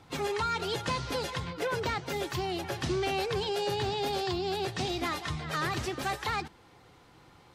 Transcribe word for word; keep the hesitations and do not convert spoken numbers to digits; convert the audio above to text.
तुम्हारी तक ढूंढा तुझे मैंने, तेरा आज पता